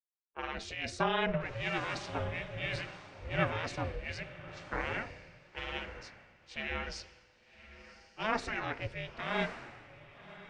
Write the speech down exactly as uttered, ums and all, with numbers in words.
Uh, she is signed with Universal Music, Universal Music Australia, and she is honestly like if you don't